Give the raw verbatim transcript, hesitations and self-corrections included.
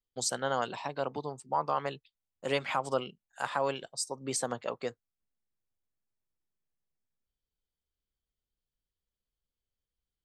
مسننه ولا حاجه، اربطهم في بعض واعمل رمح افضل احاول اصطاد بيه سمك او كده.